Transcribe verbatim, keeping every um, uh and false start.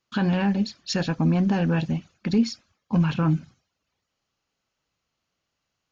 generales se recomienda el verde, gris o marrón.